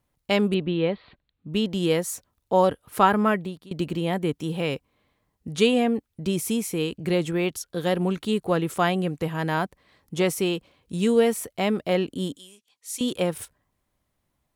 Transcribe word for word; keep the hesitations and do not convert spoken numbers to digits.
M B B S, B D S और pharma D की डिग्रियाँ देती है। जे एम डी सी से ग्रेजुएट्स गैर मुल्की क्वालिफ़ाइंग इम्तिहानात जैसे U S M L E ई सी एफ़